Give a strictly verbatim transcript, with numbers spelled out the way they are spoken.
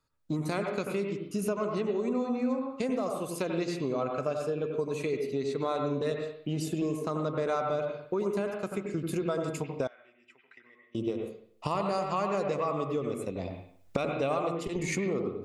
İnternet kafeye gittiği zaman hem oyun oynuyor hem de sosyalleşmiyor. Arkadaşlarıyla konuşuyor, etkileşim halinde bir sürü insanla beraber. O internet kafe kültürü bence çok değerliydi, çok kıymetliydi. Hala hala devam ediyor mesela. Ben devam edeceğini düşünmüyordum.